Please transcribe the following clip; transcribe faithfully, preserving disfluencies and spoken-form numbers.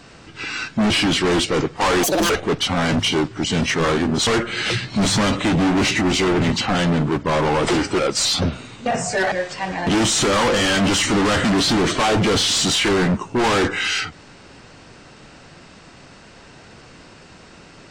and issues raised by the parties. Adequate time to present your arguments. Miz Lemke, do you wish to reserve any time in rebuttal? I think that's... Yes, sir, under ten minutes. Do so, and just for the record, you'll see there are five justices here in court.